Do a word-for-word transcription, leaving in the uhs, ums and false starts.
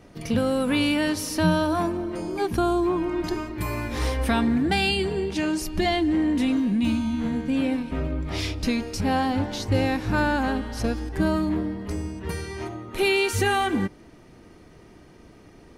Glorious song of old, from angels bending near the earth to touch their hearts of gold. Peace on